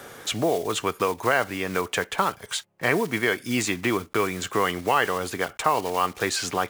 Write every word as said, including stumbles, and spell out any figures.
walls with low gravity and no tectonics, and it would be very easy to do with buildings growing wider as they got taller on places like